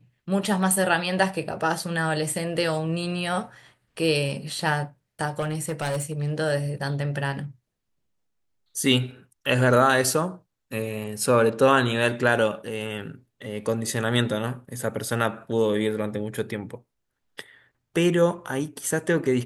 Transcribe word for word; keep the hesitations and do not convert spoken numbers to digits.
muchas más herramientas que capaz un adolescente o un niño que ya está con ese padecimiento desde tan temprano. Sí, es verdad eso, eh, sobre todo a nivel, claro, eh, eh, condicionamiento, ¿no? Esa persona pudo vivir durante mucho tiempo. Pero ahí quizás tengo que